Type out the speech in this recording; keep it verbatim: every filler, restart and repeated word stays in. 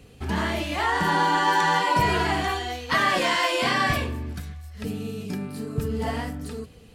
Ai, ai, ai, ai, ai, ai.